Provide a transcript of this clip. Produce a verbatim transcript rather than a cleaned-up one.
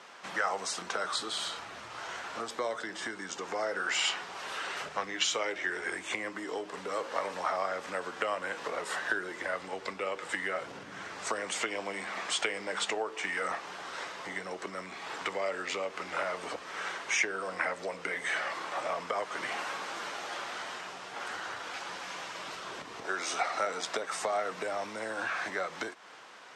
Galveston, Texas. On this balcony too, these dividers on each side here, they can be opened up. I don't know how, I've never done it, but I've heard they can have them opened up. If you got friends, family staying next door to you, you can open them dividers up and have share and have one big um, balcony. There's that is deck five down there. You got bit